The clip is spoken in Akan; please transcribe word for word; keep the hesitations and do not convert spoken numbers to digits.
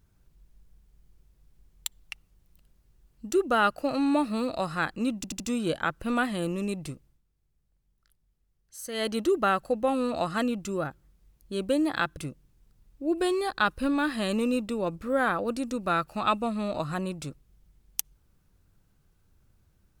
Dubaako mmɔho ɔha ne du yɛ apem ahannu ne du. Sɛ yɛde dubaako bɔ ho ɔha ne du a, yɛbenya apem du. Wobenya apem ahannu ne du wɔ bere a wode dubaako abɔ ho ɔha ne du.